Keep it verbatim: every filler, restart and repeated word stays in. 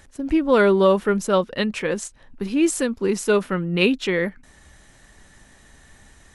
Some people are low from self-interest, but he's simply so from nature.